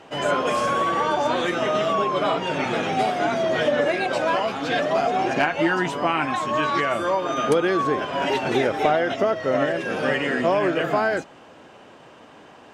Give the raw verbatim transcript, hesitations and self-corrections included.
Tap your respondents, so just go. What is he? Is he a fire truck or an ambulance? Right here. Oh, he's a fire.